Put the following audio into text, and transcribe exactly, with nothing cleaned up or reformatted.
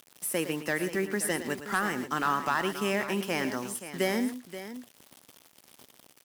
saving thirty-three percent with Prime on all body care and candles. Then,